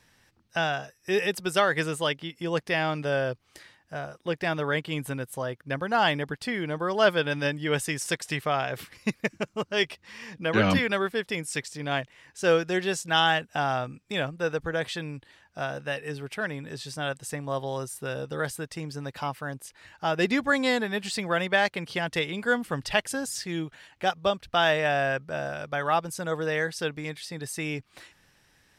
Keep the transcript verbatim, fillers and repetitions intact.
uh, it, it's bizarre because it's like you, you look down the uh, look down the rankings and it's like number nine, number two, number eleven, and then U S C's sixty-five. Like number yeah. two, number fifteen, sixty-nine. So they're just not, um, you know, the the production uh, that is returning is just not at the same level as the the rest of the teams in the conference. Uh, they do bring in an interesting running back in Keontae Ingram from Texas, who got bumped by uh, uh, by Robinson over there. So it'd be interesting to see